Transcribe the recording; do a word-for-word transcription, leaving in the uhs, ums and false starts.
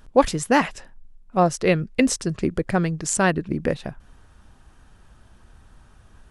"What is that?" asked Em, instantly becoming decidedly better.